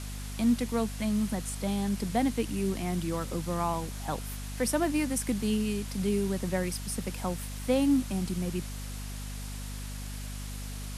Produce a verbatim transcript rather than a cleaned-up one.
integral things that stand to benefit you and your overall health. For some of you, this could be to do with a very specific health thing, and you maybe